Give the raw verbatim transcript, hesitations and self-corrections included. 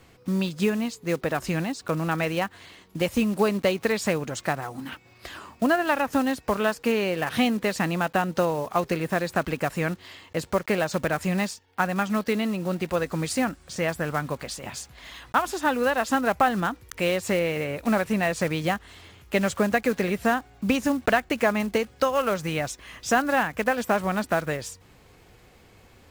millones de operaciones, con una media de cincuenta y tres euros cada una. Una de las razones por las que la gente se anima tanto a utilizar esta aplicación es porque las operaciones además no tienen ningún tipo de comisión, seas del banco que seas. Vamos a saludar a Sandra Palma, que es eh, una vecina de Sevilla, que nos cuenta que utiliza Bizum prácticamente todos los días. Sandra, ¿qué tal estás? Buenas tardes.